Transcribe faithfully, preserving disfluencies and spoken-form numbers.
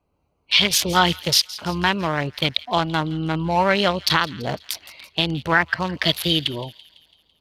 His life is commemorated on a memorial tablet in Brecon Cathedral.